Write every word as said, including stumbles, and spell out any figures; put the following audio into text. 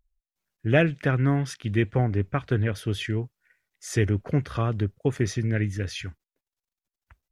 L'alternance qui dépend des partenaires sociaux, c'est le contrat de professionnalisation.